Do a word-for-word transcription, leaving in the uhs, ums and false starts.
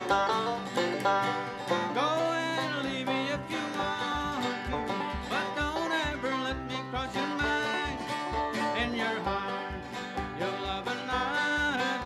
Go and leave me if you want to, but don't ever let me cross your mind. In your heart, you'll love another.